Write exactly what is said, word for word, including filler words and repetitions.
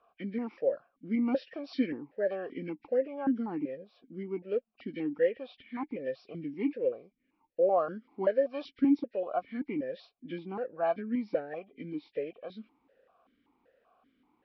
and therefore we must consider whether in appointing our guardians we would look to their greatest happiness individually, or whether this principle of happiness does not rather reside in the state as a whole.